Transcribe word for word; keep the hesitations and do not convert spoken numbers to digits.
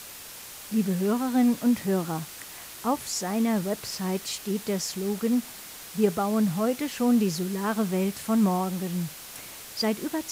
Liebe Hörerinnen und Hörer, auf seiner Website steht der Slogan: Wir bauen heute schon die solare Welt von morgen. Seit über